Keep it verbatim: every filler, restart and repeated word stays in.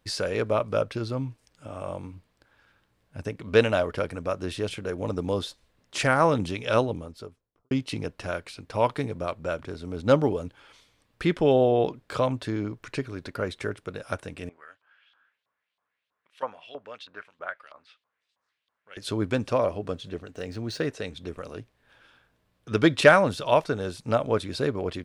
say about baptism. Um, I think Ben and I were talking about this yesterday. One of the most challenging elements of preaching a text and talking about baptism is, number one, people come to, particularly to Christ Church, but I think anywhere, from a whole bunch of different backgrounds, right? So we've been taught a whole bunch of different things, and we say things differently. The big challenge often is not what you say, but what you